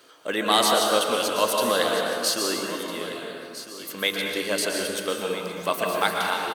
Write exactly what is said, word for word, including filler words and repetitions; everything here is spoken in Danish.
Og det er meget svært spørgsmål, altså ofte når jeg sidder i, i, i formatet som det her, så er det jo sådan et spørgsmål, hvorfor magt